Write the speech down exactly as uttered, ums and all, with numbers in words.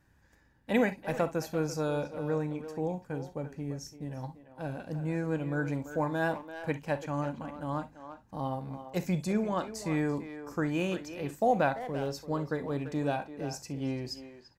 Anyway, I thought this was a, a really neat tool because WebP is, you know, a, a new and emerging format. Could catch on, it might not. Um, if you do want to create a fallback for this, one great way to do that is to use